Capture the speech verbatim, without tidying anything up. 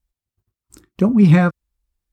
Don't we have